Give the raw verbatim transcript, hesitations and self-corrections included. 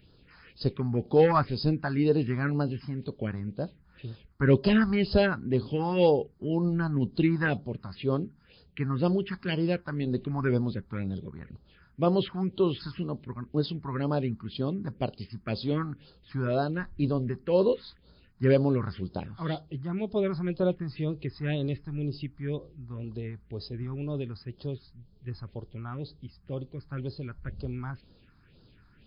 Se convocó a sesenta líderes, llegaron más de ciento cuarenta, sí. Pero cada mesa dejó una nutrida aportación que nos da mucha claridad también de cómo debemos de actuar en el gobierno. Vamos Juntos es, una, es un programa de inclusión, de participación ciudadana y donde todos llevemos los resultados. Ahora, llamó poderosamente la atención que sea en este municipio donde pues se dio uno de los hechos desafortunados, históricos, tal vez el ataque más